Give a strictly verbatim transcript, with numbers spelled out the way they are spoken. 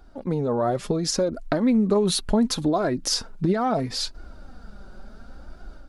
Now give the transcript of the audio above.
I don't mean the rifle, he said. I mean those points of lights. The eyes.